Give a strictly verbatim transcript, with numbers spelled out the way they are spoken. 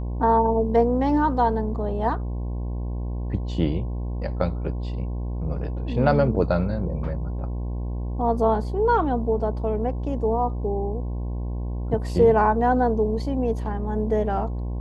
아, 맹맹하다는 거야? 그치? 약간 그렇지. 아무래도 음, 신라면보다는 맹맹하다. 맞아. 신라면보다 덜 맵기도 하고. 역시 그치? 라면은 농심이 잘 만들어.